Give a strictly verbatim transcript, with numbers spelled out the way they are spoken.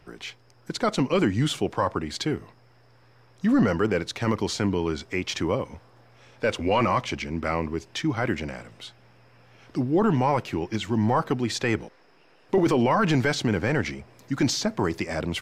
It's got some other useful properties too. You remember that its chemical symbol is H two O. That's one oxygen bound with two hydrogen atoms. The water molecule is remarkably stable, but with a large investment of energy, you can separate the atoms